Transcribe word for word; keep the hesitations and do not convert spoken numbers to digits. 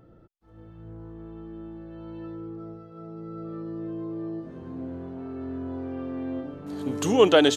Du und deine